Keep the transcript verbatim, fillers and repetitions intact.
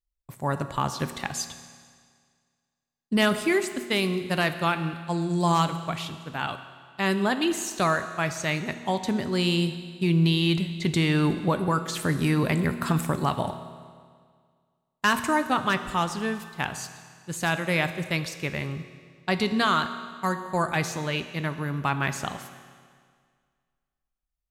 before the positive test. Now, here's the thing that I've gotten a lot of questions about. And let me start by saying that ultimately you need to do what works for you and your comfort level. After I got my positive test the Saturday after Thanksgiving, I did not hardcore isolate in a room by myself.